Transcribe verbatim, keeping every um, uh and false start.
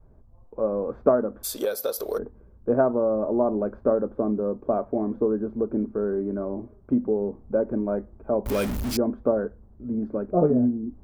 uh, startups. Yes, that's the word. They have a, a lot of like startups on the platform, so they're just looking for, you know, people that can like help like jumpstart these like oh, yeah.